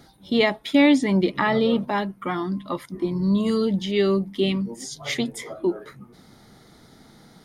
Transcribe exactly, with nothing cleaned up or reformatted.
He appears in the early background of the Neo Geo game Street Hoop.